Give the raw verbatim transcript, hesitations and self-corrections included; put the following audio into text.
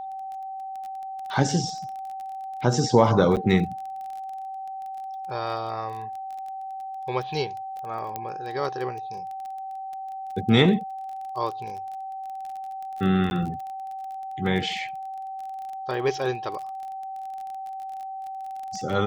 حاسس حاسس واحدة او اتنين. آم، هما اتنين. انا هما الاجابه تقريبا اتنين. اتنين. اه اتنين. امم ماشي. طيب اسال انت بقى. اسأل.